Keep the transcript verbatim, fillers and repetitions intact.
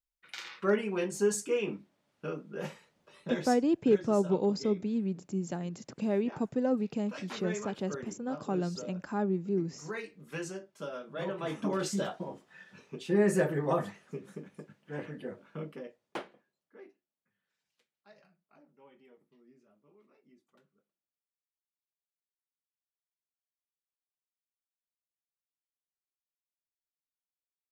Birdie wins this game. So the Friday paper will also be redesigned to carry yeah. popular weekend Thank features such as Birdie. personal that columns was, uh, and car reviews. Great visit uh, right okay. on my doorstep. Cheers, everyone. There we go. Okay. Great. I, I have no idea if we'll use that, but we might use part of it.